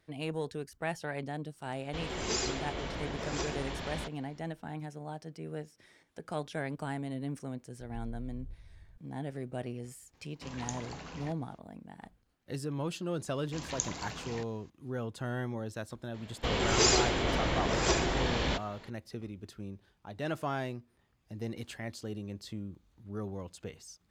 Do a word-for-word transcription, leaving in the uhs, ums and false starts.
able to express or identify anything, and that which they become good at expressing and identifying has a lot to do with the culture and climate and influences around them, and not everybody is teaching that or role modeling that. Is emotional intelligence like an actual real term, or is that something that we just throw around and talk about like the uh, connectivity between identifying and then it translating into real world space?